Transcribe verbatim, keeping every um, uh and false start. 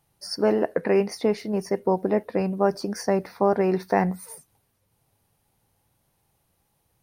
Muswell train station is a popular train watching site for railfans.